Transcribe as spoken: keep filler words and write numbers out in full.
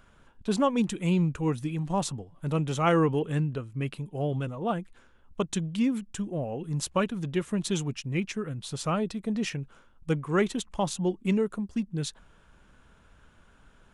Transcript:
does not mean to aim towards the impossible and undesirable end of making all men alike, but to give to all, in spite of the differences which nature and society condition, the greatest possible inner completeness